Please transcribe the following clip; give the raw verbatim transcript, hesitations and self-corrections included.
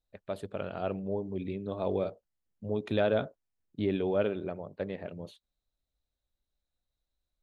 espacios para nadar muy, muy lindos, agua muy clara y el lugar, la montaña es hermoso.